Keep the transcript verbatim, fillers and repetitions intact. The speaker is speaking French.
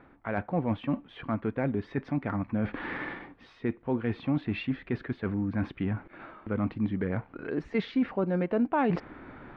à la Convention sur un total de sept cent quarante-neuf. Cette progression, ces chiffres, qu'est-ce que ça vous inspire, Valentine Zuber? Ces chiffres ne m'étonnent pas. Ils...